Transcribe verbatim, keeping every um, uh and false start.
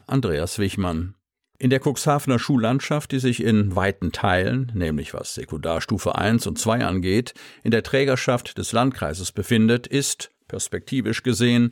Andreas Wichmann. In der Cuxhavener Schullandschaft, die sich in weiten Teilen, nämlich was Sekundarstufe eins und zwei angeht, in der Trägerschaft des Landkreises befindet, ist, perspektivisch gesehen,